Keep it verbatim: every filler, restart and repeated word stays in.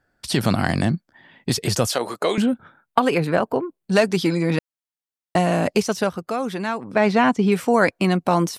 van Arnhem. Is, is dat zo gekozen? Allereerst welkom. Leuk dat jullie er zijn. Uh, is dat zo gekozen? Nou, wij zaten hiervoor in een pand